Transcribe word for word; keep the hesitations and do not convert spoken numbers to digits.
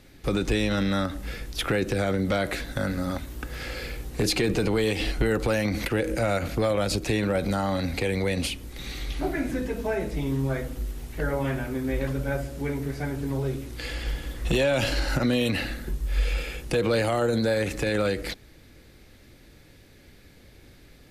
For the team, and uh, it's great to have him back, and uh, it's good that we we're playing great, uh, well as a team right now and getting wins. How big is it to play a team like Carolina? I mean, they have the best winning percentage in the league. Yeah, I mean, they play hard and they they like